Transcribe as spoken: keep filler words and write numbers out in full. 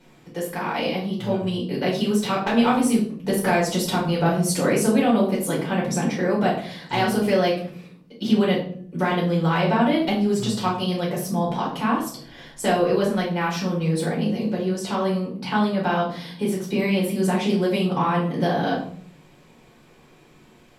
this guy, and he told me, like, he was talking, I mean, obviously this guy's just talking about his story, so we don't know if it's like one hundred percent true, but I also feel like he wouldn't randomly lie about it, and he was just talking in like a small podcast, so it wasn't like national news or anything, but he was telling telling about his experience. He was actually living on the